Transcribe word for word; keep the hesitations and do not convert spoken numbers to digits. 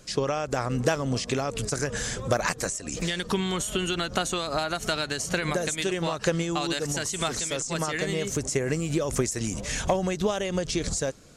شورا د همدغه مشکلاتو څخه برعت اصلي یعنی کوم ستونزونه تاسو هدف دغه د ستر محکمې او د اختصاصي محکمې په څېړنې دي او فیصلې دي او امیدوار یم چې اقتصاد